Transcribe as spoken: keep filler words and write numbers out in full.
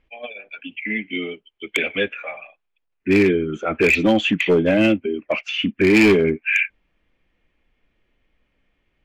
l'habitude de, de permettre à des intervenants citoyens de participer